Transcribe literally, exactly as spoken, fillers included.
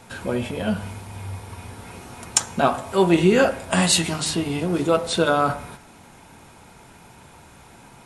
way here. Now over here, as you can see here, we got uh,